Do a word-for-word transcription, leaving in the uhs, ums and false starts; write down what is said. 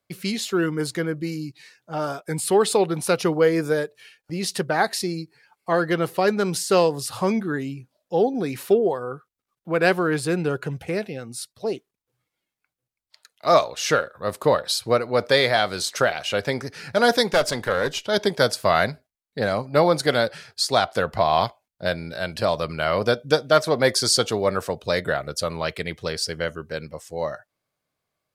feast room is going to be uh, ensorcelled in such a way that these tabaxi are going to find themselves hungry only for whatever is in their companion's plate. Oh, sure. Of course. What what they have is trash. I think, and I think that's encouraged. I think that's fine. You know, no one's going to slap their paw and, and tell them no. That, that that's what makes this such a wonderful playground. It's unlike any place they've ever been before.